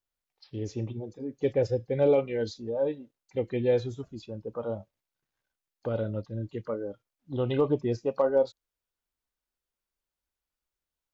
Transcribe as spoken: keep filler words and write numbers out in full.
Sí, es simplemente que te acepten a la universidad y creo que ya eso es suficiente para, para no tener que pagar. Lo único que tienes que pagar,